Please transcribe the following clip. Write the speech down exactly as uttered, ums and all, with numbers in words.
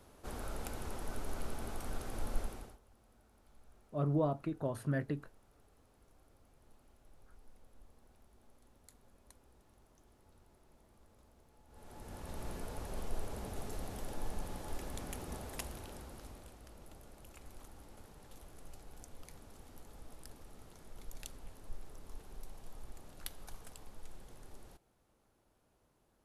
और वो आपके कॉस्मेटिक,